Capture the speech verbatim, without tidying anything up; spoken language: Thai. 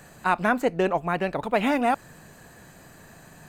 อาบน้ำเสร็จเดินออกมาเดินกลับเข้าไปแห้งแล้ว